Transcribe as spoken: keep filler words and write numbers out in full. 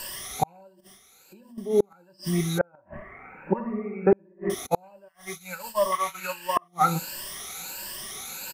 قال امضوا على اسم الله. وبه قال عن ابن عمر رضي الله عنه